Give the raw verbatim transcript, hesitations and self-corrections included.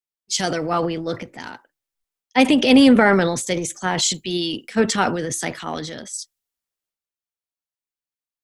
each other while we look at that. I think any environmental studies class should be co-taught with a psychologist.